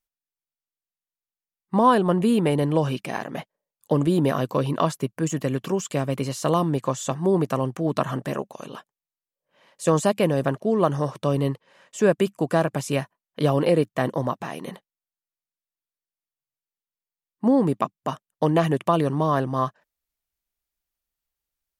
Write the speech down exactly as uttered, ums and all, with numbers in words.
Maailman viimeinen lohikäärme on viime aikoihin asti pysytellyt ruskeavetisessä lammikossa Muumitalon puutarhan perukoilla. Se on säkenöivän kullanhohtoinen, syö pikkukärpäsiä ja on erittäin omapäinen. Muumipappa on nähnyt paljon maailmaa